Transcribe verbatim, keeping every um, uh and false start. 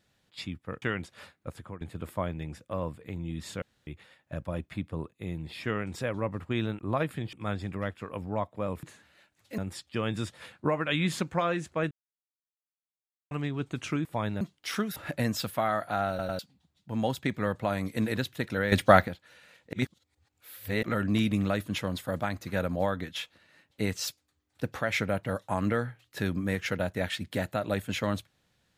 cheaper insurance. That's according to the findings of a new survey uh, by People Insurance. Uh, Robert Whelan, Life Insurance Managing Director of Rockwell Finance, joins us. Robert, are you surprised by the economy with the truth? Find that truth insofar as when most people are applying in, in this particular age bracket, people are needing life insurance for a bank to get a mortgage. It's the pressure that they're under to make sure that they actually get that life insurance